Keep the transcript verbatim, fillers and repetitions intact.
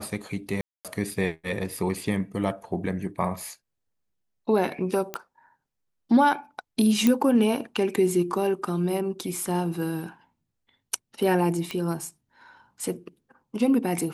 ces critères parce que c'est c'est aussi un peu là le problème, je pense. Ouais, donc moi, y- je connais quelques écoles quand même qui savent euh, faire la différence. C'est, je ne peux pas dire